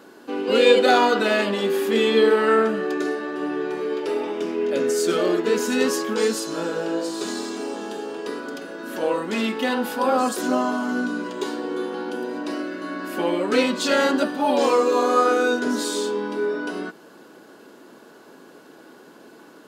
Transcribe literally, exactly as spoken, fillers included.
without any fear. And so this is Christmas for weak and for strong, for rich and the poor ones.